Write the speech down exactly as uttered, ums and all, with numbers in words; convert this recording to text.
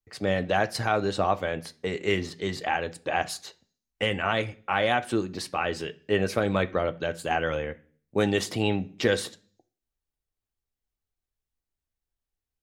man, that's how this offense is is at its best. And I I absolutely despise it. And it's funny Mike brought up that stat earlier. When this team just